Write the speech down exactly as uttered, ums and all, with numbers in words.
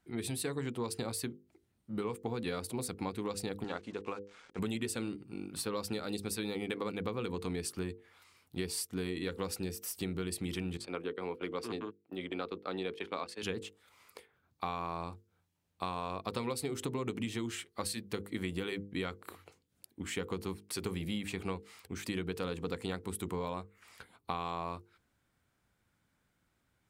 myslím si, jako, že to vlastně asi bylo v pohodě. Já z toho se pamatuju vlastně jako nějaký takhle, nebo nikdy jsem se vlastně, ani jsme se někdy nebavili o tom, jestli, jestli jak vlastně s tím byli smíření, že se narodí jako homofilek, vlastně mm-hmm. nikdy na to ani nepřišla asi řeč. A, a, a tam vlastně už to bylo dobrý, že už asi tak i viděli, jak už jako to, se to vyvíjí všechno, už v té době ta léčba taky nějak postupovala. A